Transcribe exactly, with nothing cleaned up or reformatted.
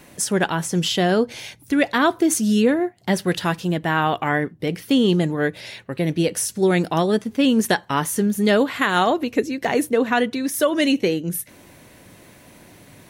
sort of awesome show. Throughout this year, as we're talking about our big theme, and we're we're going to be exploring all of the things that awesomes know how, because you guys know how to do so many things.